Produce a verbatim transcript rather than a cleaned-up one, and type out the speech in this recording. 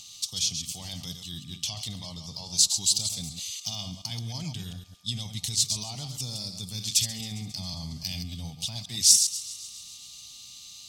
question beforehand, but you're you're talking about all this cool stuff, and um, I wonder, you know, because a lot of the the vegetarian um, and you know plant-based